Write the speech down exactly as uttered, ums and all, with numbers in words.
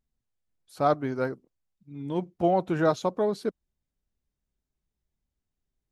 sabe? Da- No ponto já, só para você